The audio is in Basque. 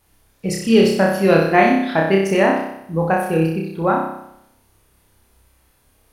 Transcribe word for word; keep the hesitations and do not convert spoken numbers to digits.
Eski estazioaz gain, jatetxeak, bokazio institutua...